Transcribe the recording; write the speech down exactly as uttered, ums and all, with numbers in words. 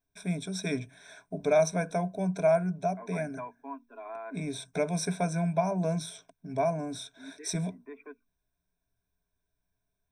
Frente, ou seja, o braço vai estar ao contrário da Ah, vai estar perna. ao contrário. Isso, para você fazer um balanço, um balanço. E Se deixa vo e deixa eu